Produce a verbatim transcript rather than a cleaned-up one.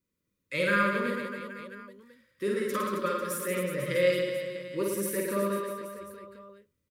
Ain't I a woman? Then they talk about this thing in the head. What's this they call it?